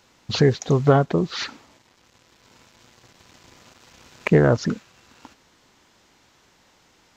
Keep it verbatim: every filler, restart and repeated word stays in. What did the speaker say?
estos datos, queda así.